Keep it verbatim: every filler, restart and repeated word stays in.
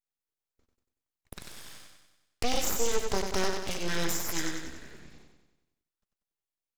Песня Потап и Настя.